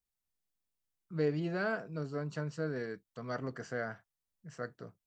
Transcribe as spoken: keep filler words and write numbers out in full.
Bebida nos dan chance de tomar lo que sea. Exacto.